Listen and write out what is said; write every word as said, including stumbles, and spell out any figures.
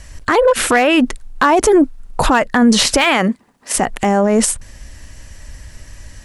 I'm afraid I don't quite understand, said Alice.